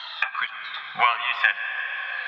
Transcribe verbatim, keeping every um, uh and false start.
Well, you said